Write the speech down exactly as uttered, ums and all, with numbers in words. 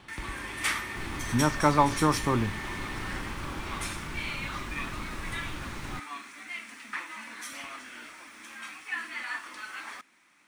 Я сказал все, что ли?